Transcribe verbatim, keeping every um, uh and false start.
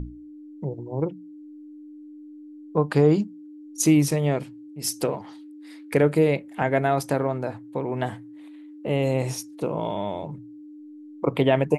Amor. Ok, sí, señor. Esto. Creo que ha ganado esta ronda por una. Esto. Porque ya me tengo